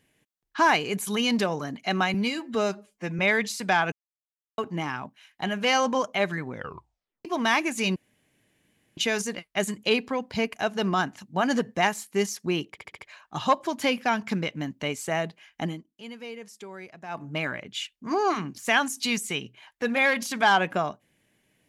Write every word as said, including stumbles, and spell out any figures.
Hi, it's Lian Dolan, and my new book, The Marriage Sabbatical, is out now and available everywhere. People Magazine chose it as an April pick of the month, one of the best this week. A hopeful take on commitment, they said, and an innovative story about marriage. Mmm, sounds juicy. The Marriage Sabbatical.